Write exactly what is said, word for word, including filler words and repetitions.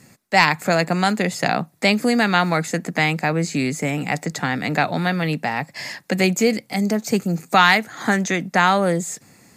back for like a month or so. Thankfully, my mom works at the bank I was using at the time and got all my money back. But they did end up taking five hundred dollars